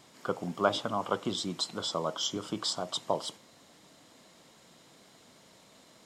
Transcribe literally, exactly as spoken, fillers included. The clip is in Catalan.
que compleixen els requisits de selecció fixats pels